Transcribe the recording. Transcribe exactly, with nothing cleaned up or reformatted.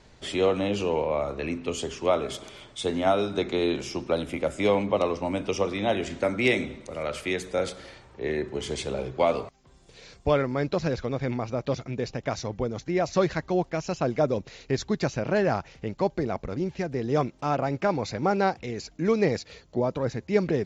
o a delitos sexuales, señal de que su planificación para los momentos ordinarios y también para las fiestas eh, pues es el adecuado. Por el momento se desconocen más datos de este caso. Buenos días, soy Jacobo Casa Salgado. Escuchas Herrera en COPE, en la provincia de León. Arrancamos semana, es lunes cuatro de septiembre.